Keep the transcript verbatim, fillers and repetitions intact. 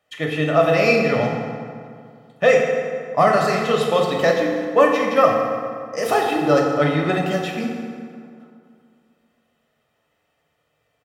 Description of an angel. Hey, aren't us angels supposed to catch you? Why don't you jump? If I should be like, are you going to catch me?